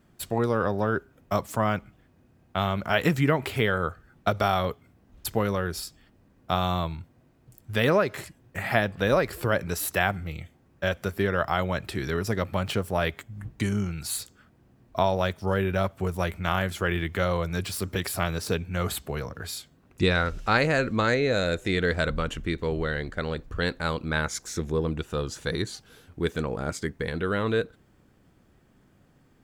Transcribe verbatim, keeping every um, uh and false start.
spoiler alert up front. Um, I, if you don't care about spoilers, um, they like had they like threatened to stab me at the theater I went to. There was like a bunch of like goons all like roided up with like knives ready to go, and they're just a big sign that said no spoilers. Yeah, I had my uh, theater had a bunch of people wearing kind of like print out masks of Willem Dafoe's face with an elastic band around it.